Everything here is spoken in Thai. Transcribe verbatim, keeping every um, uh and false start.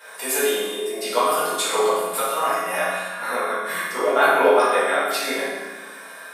ทฤษฎีนี้จริงๆก็ไม่ค่อยถูกโฉลกกับผมสักเท่าไหร่นะฮะถือว่าน่ากลัวมากเลยนะครับชื่อเนี่ย